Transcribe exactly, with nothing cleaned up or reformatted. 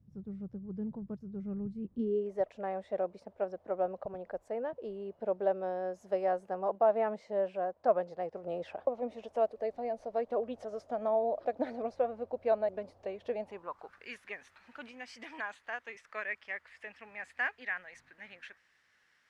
bardzo dużo tych budynków, bardzo dużo ludzi i zaczynają się robić naprawdę problemy komunikacyjne i problemy z wyjazdem. Obawiam się, że to będzie najtrudniejsze. Obawiam się, że cała tutaj fajansowa i ta ulica zostaną tak na dobrą sprawę wykupione i będzie tutaj jeszcze więcej bloków. Jest gęsto. Godzina siedemnasta to jest korek jak w centrum miasta i rano jest największy.